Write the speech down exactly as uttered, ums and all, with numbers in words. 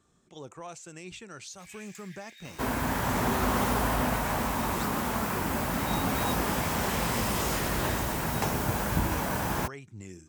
People across the nation are suffering from back pain. Great news.